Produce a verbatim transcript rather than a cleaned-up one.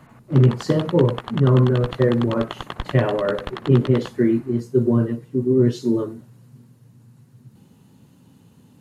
An example of non-military watchtower in history is the one at Jerusalem.